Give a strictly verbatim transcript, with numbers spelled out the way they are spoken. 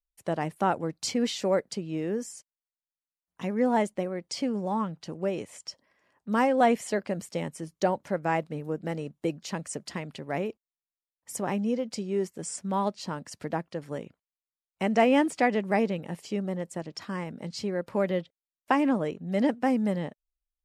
that I thought were too short to use, I realized they were too long to waste. My life circumstances don't provide me with many big chunks of time to write, so I needed to use the small chunks productively. And Diane started writing a few minutes at a time, and she reported, finally, minute by minute,